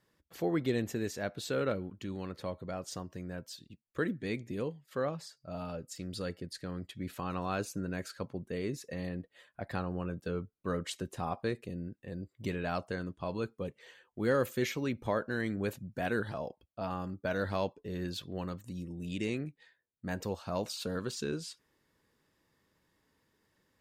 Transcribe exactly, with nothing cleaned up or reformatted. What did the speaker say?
Before we get into this episode, I do want to talk about something that's a pretty big deal for us. Uh, it seems like it's going to be finalized in the next couple of days, and I kind of wanted to broach the topic and, and get it out there in the public. But we are officially partnering with BetterHelp. Um, BetterHelp is one of the leading mental health services.